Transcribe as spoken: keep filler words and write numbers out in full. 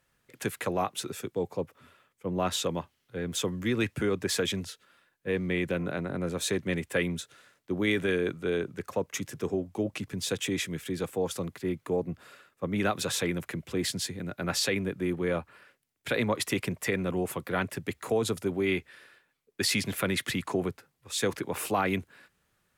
collapse at the football club from last summer. Um, some really poor decisions um, made, and, and, and as I've said many times, the way the, the, the club treated the whole goalkeeping situation with Fraser Forster and Craig Gordon, for me that was a sign of complacency, and, and a sign that they were pretty much taking ten in a row for granted because of the way the season finished pre-Covid. Celtic were flying,